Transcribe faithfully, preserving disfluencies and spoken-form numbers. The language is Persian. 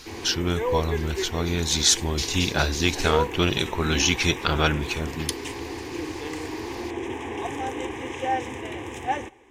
روی پارامترهای زیست‌محیطی از یک تمدن اکولوژیک عمل می‌کردیم.